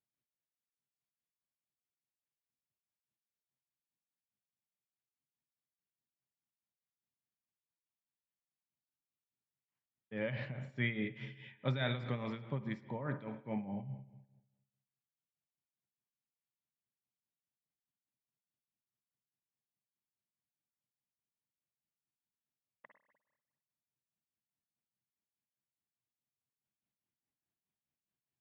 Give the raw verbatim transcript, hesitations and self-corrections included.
Eh, sí, o sea, ¿los conoces por Discord o cómo?